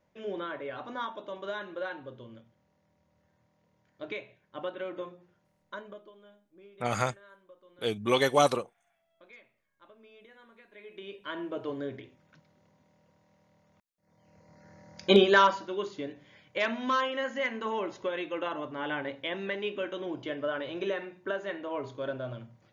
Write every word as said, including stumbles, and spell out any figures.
മൂന്ന് ആഡ് ചെയ്യാം. അപ്പൊ നാപ്പത്തൊമ്പത് അൻപത് അൻപത്തൊന്ന്. ഓക്കെ, അപ്പൊ എത്ര കിട്ടും? അൻപത്തൊന്ന്. മീഡിയൻ അൻപത്തൊന്ന്. ഓക്കെ, അപ്പൊ മീഡിയൻ നമുക്ക് എത്ര കിട്ടി? അൻപത്തൊന്ന് കിട്ടി. ഇനി ലാസ്റ്റത്തെ question, M minus N the whole square equal to അറുപത്തിനാലാണ്, M N equal to നൂറ്റി അൻപതാണ് എങ്കിൽ M plus N the whole square എന്താണെന്നാണ്.